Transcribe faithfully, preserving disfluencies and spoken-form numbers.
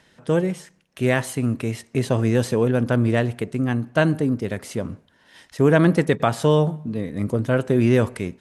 factores que hacen que esos videos se vuelvan tan virales, que tengan tanta interacción. Seguramente te pasó de encontrarte videos que